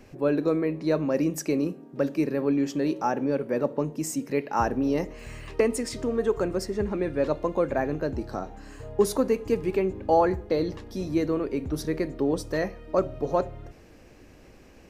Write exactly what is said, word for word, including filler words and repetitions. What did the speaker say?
World government या marines के नहीं बल्कि रेवोल्यूशनरी आर्मी और वेगापंक की सीक्रेट आर्मी है। टेन सिक्सटी टू में जो कन्वर्सेशन हमें वेगापंक और ड्रैगन का दिखा उसको देख के वी कैन ऑल टेल कि ये दोनों एक दूसरे के दोस्त हैं और बहुत